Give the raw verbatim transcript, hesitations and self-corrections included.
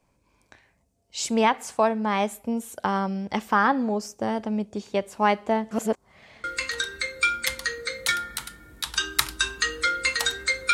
schmerzvoll meistens ähm, erfahren musste, damit ich jetzt heute